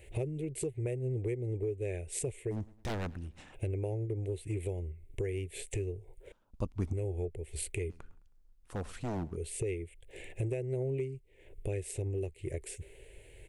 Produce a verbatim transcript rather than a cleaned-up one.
Hundreds of men and women were there, suffering terribly, and among them was Yvonne, brave still, but with no hope of escape. For few were saved, and then only by some lucky accident.